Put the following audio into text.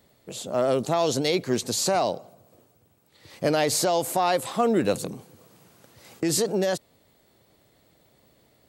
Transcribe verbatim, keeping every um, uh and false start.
a thousand acres to sell, and I sell five hundred of them, is it necessary